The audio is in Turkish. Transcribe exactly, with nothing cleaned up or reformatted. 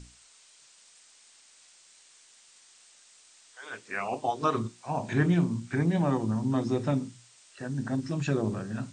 Evet ya, onlar ama premium premium arabalar. Onlar zaten kendini kanıtlamış arabalar ya.